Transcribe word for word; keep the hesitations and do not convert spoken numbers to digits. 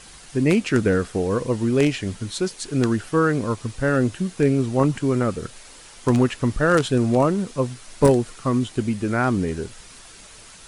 The nature, therefore, of relation consists in the referring or comparing two things one to another, from which comparison one of both comes to be denominated.